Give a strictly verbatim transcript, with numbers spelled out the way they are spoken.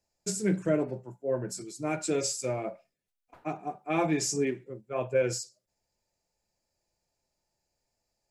just an incredible performance. It was not just uh, obviously Valdez